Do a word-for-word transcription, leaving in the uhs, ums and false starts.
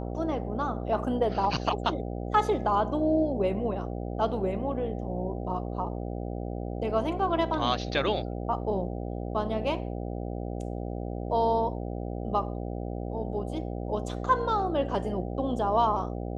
나쁜 애구나. 야, 근데 나 사실, 사실 나도 외모야. 나도 외모를 더 봐. 봐. 내가 생각을 해봤는데. 아, 진짜로? 아, 어. 만약에, 어, 막, 어, 뭐지? 어, 착한 마음을 가진 옥동자와